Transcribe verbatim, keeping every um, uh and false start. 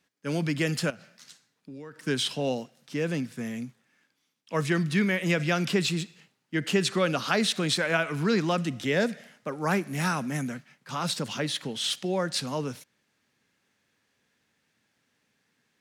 Then we'll begin to work this whole giving thing. Or if you're do you have young kids, you, your kids grow into high school, and you say, I really love to give, but right now, man, the cost of high school sports and all the